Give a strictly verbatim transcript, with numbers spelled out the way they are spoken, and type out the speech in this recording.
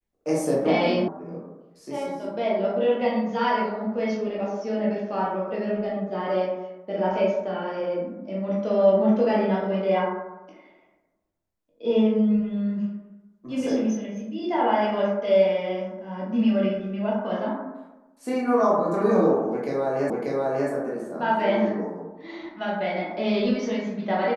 Essere pronti in Ok, proprio. Sì, sì, certo, sì. bello, pure organizzare comunque ci vuole passione per farlo, pure per organizzare per la festa è, è molto, molto carina come idea. Ehm, io Ma invece se- mi sono esibita varie volte, eh, dimmi, volevi dirmi qualcosa? Sì, no, no, te lo dico dopo perché è una richiesta, perché è una richiesta Va interessante, te lo dico bene, dopo. va bene. Eh, io mi sono esibita varie